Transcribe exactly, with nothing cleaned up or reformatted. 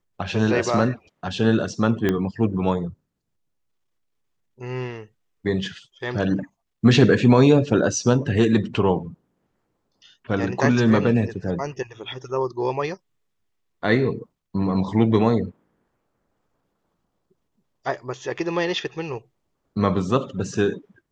عشان ازاي بقى؟ الاسمنت عشان الاسمنت بيبقى مخلوط بميه، امم. بينشف. فهمت. فال... مش هيبقى فيه ميه، فالاسمنت هيقلب تراب، يعني انت عايز فكل تفهمني المباني ان هتتهد. الاسمنت اللي في الحيطه دوت جوه ميه؟ ايوه، م- مخلوط بميه. أي- بس اكيد الميه نشفت منه. ما بالظبط، بس